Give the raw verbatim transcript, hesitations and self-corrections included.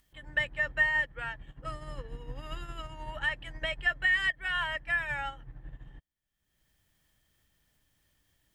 I can make a bad rock. Ooh, I can make a bad rock girl.